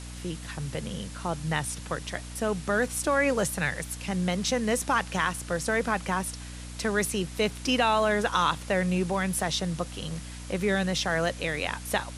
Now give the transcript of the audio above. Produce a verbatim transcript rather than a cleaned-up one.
company called Nest Portrait. So Birth Story listeners can mention this podcast, Birth Story Podcast, to receive fifty dollars off their newborn session booking if you're in the Charlotte area. So